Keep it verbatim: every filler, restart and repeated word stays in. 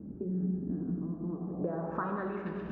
in uh, their final